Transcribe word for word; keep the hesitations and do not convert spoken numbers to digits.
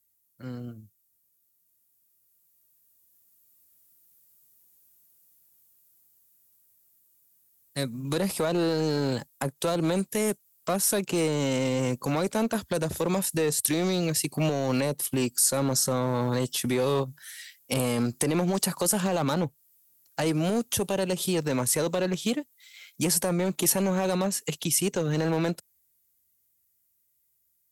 Mm, eh, pero es que igual actualmente pasa que como hay tantas plataformas de streaming, así como Netflix, Amazon, H B O, em, tenemos muchas cosas a la mano. Hay mucho para elegir, demasiado para elegir, y eso también quizás nos haga más exquisitos en el momento.